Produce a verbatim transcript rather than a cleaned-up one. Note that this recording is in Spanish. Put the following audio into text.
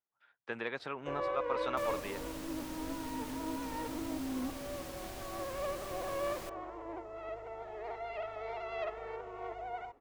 Tendría que ser una sola persona por día.